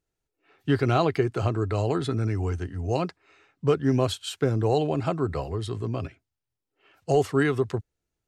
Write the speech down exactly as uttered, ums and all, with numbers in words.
You can allocate the one hundred dollars in any way that you want, but you must spend all one hundred dollars of the money. All three of the